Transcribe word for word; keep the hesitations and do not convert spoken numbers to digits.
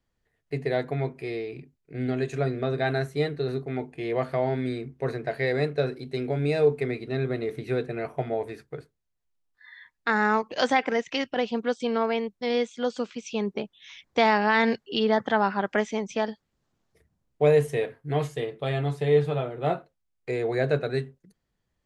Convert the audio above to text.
literal como que no le echo las mismas ganas y entonces como que he bajado mi porcentaje de ventas y tengo miedo que me quiten el beneficio de tener home office, pues. Ah, ok. O sea, ¿crees que, por ejemplo, si no vendes lo suficiente, te hagan ir a trabajar presencial? Puede ser, no sé, todavía no sé eso, la verdad. Eh, voy a tratar de